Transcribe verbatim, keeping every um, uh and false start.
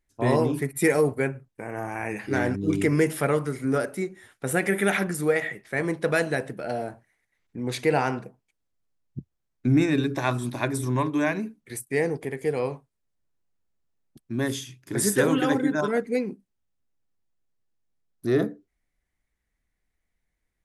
اه في فاهمني؟ كتير قوي بجد. انا احنا هنقول يعني كمية فراوده دلوقتي، بس انا كده كده حاجز واحد، فاهم انت بقى اللي هتبقى المشكلة عندك. مين اللي انت حافظه؟ انت حاجز رونالدو يعني؟ كريستيانو كده كده اه. ماشي، بس انت كريستيانو قول كده الاول رايت كده. رايت وينج. ايه؟